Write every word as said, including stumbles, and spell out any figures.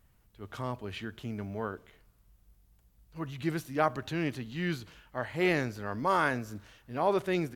to accomplish your kingdom work. Lord, you give us the opportunity to use our hands and our minds and, and all the things